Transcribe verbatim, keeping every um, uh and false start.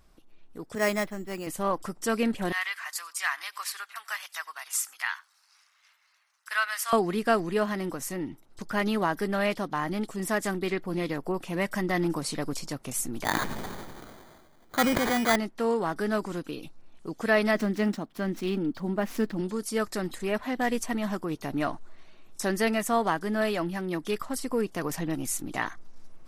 우크라이나 전쟁에서 극적인 변화를 가져오지 않을 것으로 평가했다고 말했습니다. 그러면서 우리가 우려하는 것은 북한이 와그너에 더 많은 군사 장비를 보내려고 계획한다는 것이라고 지적했습니다. 카리 대장관은 또 와그너 그룹이 우크라이나 전쟁 접전지인 돈바스 동부 지역 전투에 활발히 참여하고 있다며 전쟁에서 와그너의 영향력이 커지고 있다고 설명했습니다.